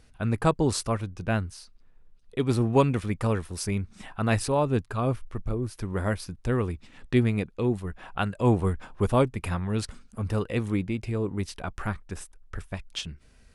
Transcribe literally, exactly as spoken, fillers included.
and the couple started to dance. It was a wonderfully colourful scene, and I saw that Gav proposed to rehearse it thoroughly, doing it over and over without the cameras until every detail reached a practiced perfection.